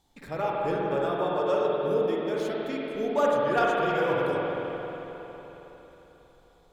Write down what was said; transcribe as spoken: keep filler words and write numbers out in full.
ખરાબ ફિલ્મ બનાવવા બદલ હું દિગ્દર્શકથી ખૂબ જ નિરાશ થઈ ગયો હતો.